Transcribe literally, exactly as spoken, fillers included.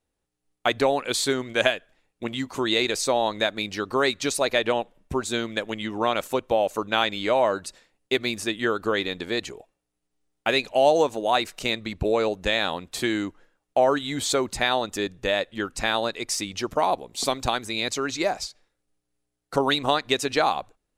I don't assume that when you create a song, that means you're great, just like I don't presume that when you run a football for ninety yards, it means that you're a great individual. I think all of life can be boiled down to, are you so talented that your talent exceeds your problems? Sometimes the answer is yes. Kareem Hunt gets a job.